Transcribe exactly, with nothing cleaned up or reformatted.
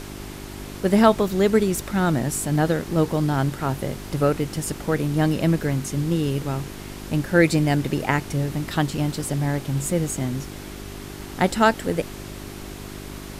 With the help of Liberty's Promise, another local nonprofit devoted to supporting young immigrants in need while encouraging them to be active and conscientious American citizens, I talked with